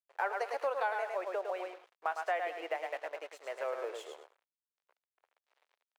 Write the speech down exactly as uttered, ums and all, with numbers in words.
আৰু তেখেতৰ কাৰণে হয়তো মই মাষ্টাৰ ডিগ্ৰীত আহি মেথমেটিক্স মেজৰ লৈছোঁ